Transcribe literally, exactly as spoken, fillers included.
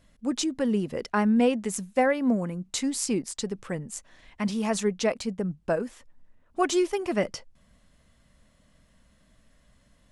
Would you believe it? I made this very morning two suits to the prince, and he has rejected them both. What do you think of it?"